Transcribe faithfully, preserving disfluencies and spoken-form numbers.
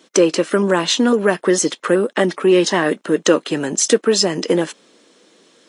data from Rational Requisite Pro and create output documents to present in a